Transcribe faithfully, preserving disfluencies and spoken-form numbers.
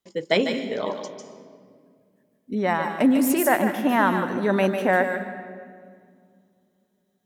that they built. Yeah, and you see that in Cam, your main character.